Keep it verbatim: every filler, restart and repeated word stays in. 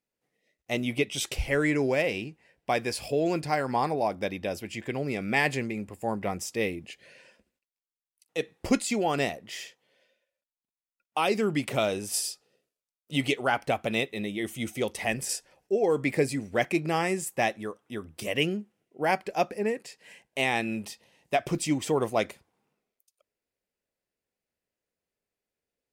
and you get just carried away by this whole entire monologue that he does, which you can only imagine being performed on stage. It puts you on edge, either because you get wrapped up in it and if you feel tense, or because you recognize that you're you're getting wrapped up in it, and that puts you sort of like